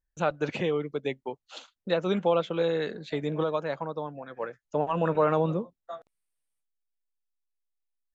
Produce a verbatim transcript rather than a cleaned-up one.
স্যারদেরকে ওই রূপে দেখবো। যে এতদিন পর আসলে সেই দিনগুলোর কথা এখনো তোমার মনে পড়ে, তোমার মনে পড়ে না বন্ধু?